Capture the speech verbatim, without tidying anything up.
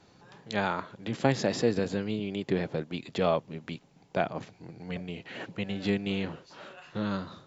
Yeah, define success doesn't mean you need to have a big job a big type of mana~ manager name ah